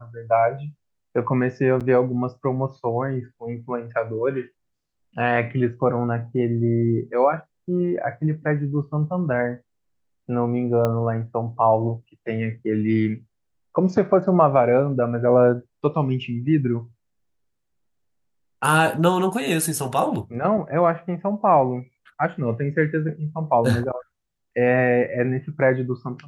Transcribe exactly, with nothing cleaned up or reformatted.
na verdade, eu comecei a ver algumas promoções com influenciadores, é, que eles foram naquele, eu acho que aquele prédio do Santander, se não me engano, lá em São Paulo, que tem aquele, como se fosse uma varanda, mas ela é totalmente em vidro. Ah, não, não conheço. Em São Paulo? Não, eu acho que é em São Paulo. Acho não, tenho certeza que é em São Paulo, mas ela é, é nesse prédio do Santander.